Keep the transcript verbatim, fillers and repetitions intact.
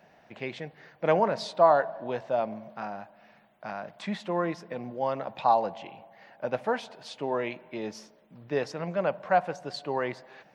education. But I want to start with um, uh, uh, two stories and one apology. Uh, the first story is this, and I'm going to preface the stories